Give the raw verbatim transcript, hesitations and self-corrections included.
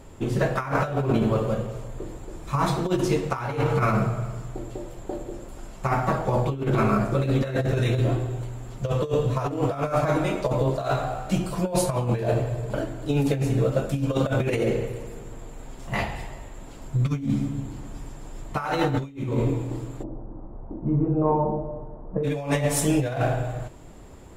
সেটা কার কার উপর নির্ভর করে। ফার্স্ট বলছে তারের টান, তারটা কত টানা, মানে গিটারের ক্ষেত্রে দেখলাম যত ভালো টানা থাকবে তত তার তীক্ষ্ণ সাউন্ড বেড়ে, মানে ইনটেন্সিটি অর্থাৎ তীব্রতা বেড়ে যায়। এক দুই তারের দৈর্ঘ্য, বিভিন্ন অনেক সিঙ্গার